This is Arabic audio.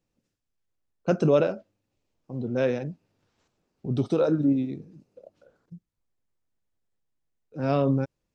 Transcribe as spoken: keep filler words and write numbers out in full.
خدت الورقه الحمد لله يعني. والدكتور قال لي اه